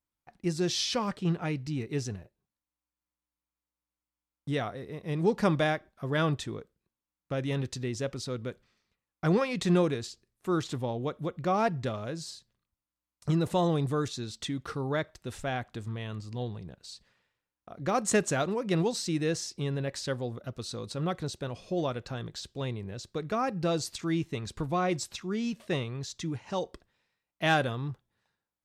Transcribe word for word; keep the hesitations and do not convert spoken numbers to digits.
is a shocking idea, isn't it? Yeah, and we'll come back around to it by the end of today's episode, but I want you to notice, first of all, what, what God does in the following verses to correct the fact of man's loneliness. Uh, God sets out, and again, we'll see this in the next several episodes. I'm not going to spend a whole lot of time explaining this, but God does three things, provides three things to help Adam